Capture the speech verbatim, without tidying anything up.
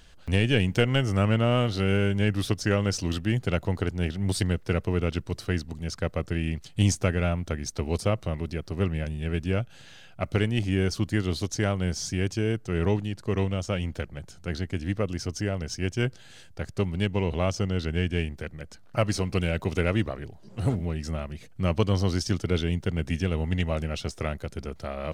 Nejde internet znamená, že nejdú sociálne služby, teda konkrétne musíme teda povedať, že pod Facebook dneska patrí Instagram, takisto WhatsApp a ľudia to veľmi ani nevedia. A pre nich je, sú tieto sociálne siete, to je rovnítko, rovná sa internet. Takže keď vypadli sociálne siete, tak to mne bolo hlásené, že nejde internet. Aby som to nejako teda vybavil u mojich známych. No a potom som zistil teda, že internet ide, lebo minimálne naša stránka, teda tá